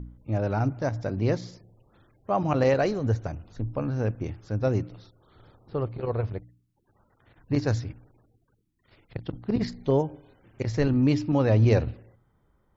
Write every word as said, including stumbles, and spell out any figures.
en adelante hasta el diez. Vamos a leer ahí donde están, sin ponerse de pie, sentaditos. Solo quiero reflexionar. Dice así: Jesucristo es el mismo de ayer,